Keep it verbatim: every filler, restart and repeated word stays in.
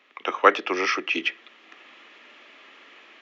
Да хватит уже шутить.